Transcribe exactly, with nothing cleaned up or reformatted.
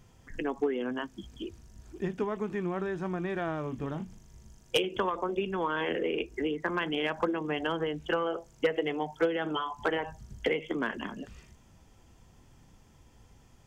que no pudieron asistir. ¿Esto va a continuar de esa manera, doctora? Esto va a continuar de, de esa manera, por lo menos dentro, ya tenemos programado para tres semanas.